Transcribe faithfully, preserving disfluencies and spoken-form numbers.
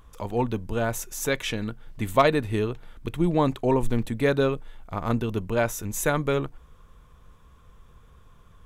of all the brass section divided here, but we want all of them together uh, under the brass ensemble.